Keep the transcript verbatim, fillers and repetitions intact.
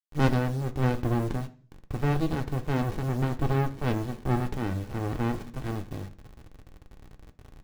provided I can find some of my good old friends at Bonatine who are out for anything.